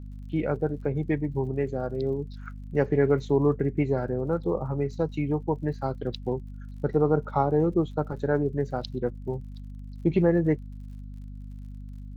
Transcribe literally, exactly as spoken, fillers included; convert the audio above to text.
कि अगर कहीं पे भी घूमने जा रहे हो या फिर अगर सोलो ट्रिप ही जा रहे हो ना, तो हमेशा चीजों को अपने साथ रखो। मतलब अगर खा रहे हो तो उसका कचरा भी अपने साथ ही रखो, क्योंकि मैंने